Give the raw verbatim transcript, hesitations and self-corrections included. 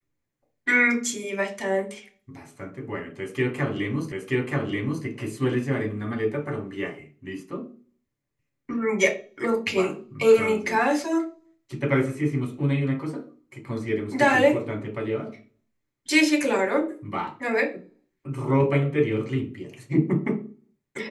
Mm, sí, bastante. Bastante bueno. Entonces quiero que hablemos, entonces quiero que hablemos de qué sueles llevar en una maleta para un viaje. ¿Listo? Mm, ya, ok. Va. En mi Entonces, caso, ¿qué te parece si decimos una y una cosa que consideremos que sea dale. importante para llevar? Sí, sí, claro. Va. A ver. Ropa interior limpia.